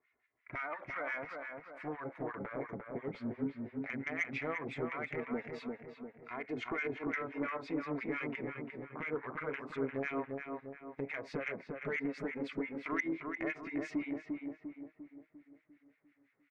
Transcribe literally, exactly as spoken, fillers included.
Kyle Trask, Florida quarterback, of course, and Matt Jones, who I can I discredit him during the offseason. We got to give him credit where credit's due now. I think I said it previously this week. Three S E C